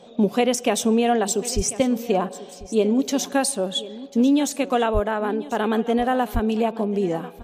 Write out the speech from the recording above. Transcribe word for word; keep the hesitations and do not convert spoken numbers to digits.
mujeres que asumieron la subsistencia y, en muchos casos, niños que colaboraban para mantener a la familia con vida.